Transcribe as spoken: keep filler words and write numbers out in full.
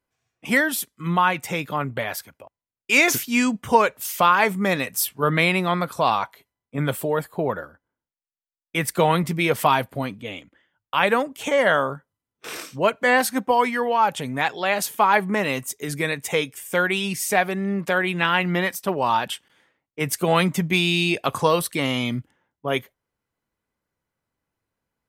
here's my take on basketball. If you put five minutes remaining on the clock in the fourth quarter, it's going to be a five-point game. I don't care what basketball you're watching. That last five minutes is going to take thirty-seven, thirty-nine minutes to watch. It's going to be a close game. Like,